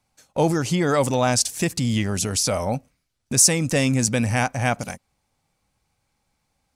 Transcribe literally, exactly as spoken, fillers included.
Over here, over the last fifty years or so, the same thing has been ha- happening.